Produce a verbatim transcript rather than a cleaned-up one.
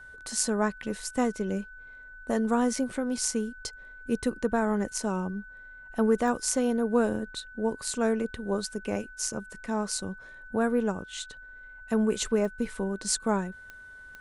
to Sir Ratcliffe steadily. Then, rising from his seat, he took the baronet's arm, and without saying a word walked slowly towards the gates of the castle where he lodged, and which we have before described.